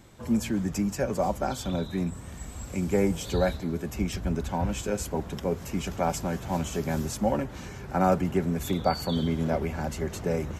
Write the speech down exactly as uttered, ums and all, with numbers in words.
Working through the details of that, and I've been engaged directly with the Taoiseach and the Taoiseach. Spoke to both Taoiseach last night, Taoiseach again this morning, and I'll be giving the feedback from the meeting that we had here today.